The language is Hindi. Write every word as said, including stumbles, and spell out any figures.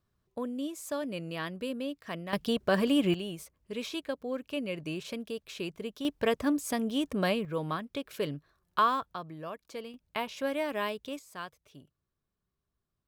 उन्नीस सौ निन्यानवे में खन्ना की पहली रिलीज़ ऋषि कपूर के निर्देशन के क्षेत्र की प्रथम संगीतमय रोमांटिक फ़िल्म आ अब लौट चलें ऐश्वर्या राय के साथ थी।